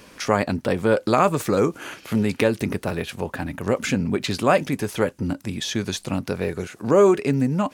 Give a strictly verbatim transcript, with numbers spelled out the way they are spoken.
try and divert lava flow from the Geldingadalur volcanic eruption, which is likely to threaten the Suðurstrandavegur road in the not